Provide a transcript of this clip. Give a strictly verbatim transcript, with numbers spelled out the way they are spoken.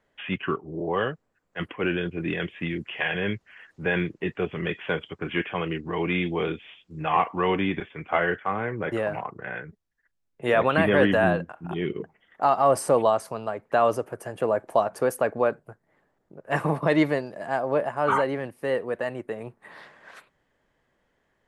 Secret War and put it into the M C U canon, then it doesn't make sense because you're telling me Rhodey was not Rhodey this entire time. Like, come Yeah. on, man. Yeah, Like when he I never heard that, even knew. I, I was so lost when like that was a potential like plot twist. Like what what even uh, what how does that even fit with anything?